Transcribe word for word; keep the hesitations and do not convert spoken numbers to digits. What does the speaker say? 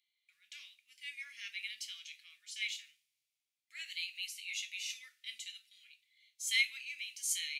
or adult with whom you're having an intelligent conversation. Brevity means that you should be short and to the point. Say what you mean to say